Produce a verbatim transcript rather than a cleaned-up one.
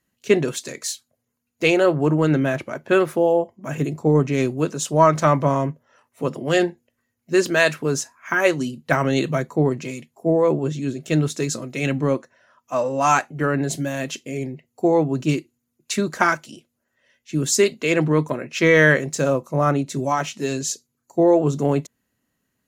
kendo sticks. Dana would win the match by pinfall by hitting Cora Jade with a Swanton Bomb for the win. This match was highly dominated by Cora Jade. Cora was using kendo sticks on Dana Brooke a lot during this match, and Cora would get too cocky. She would sit Dana Brooke on a chair and tell Kalani to watch this. Cora was going